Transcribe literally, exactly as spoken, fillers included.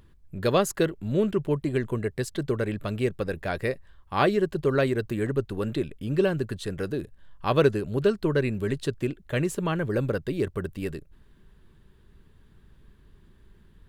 கவாஸ்கர் மூன்று போட்டிகள் கொண்ட டெஸ்ட் தொடரில் பங்கேற்பதற்காக ஆயிரத்து தொள்ளாயிரத்து எழுபத்து ஒன்றில் இங்கிலாந்துக்குச் சென்றது அவரது முதல் தொடரின் வெளிச்சத்தில் கணிசமான விளம்பரத்தை ஏற்படுத்தியது.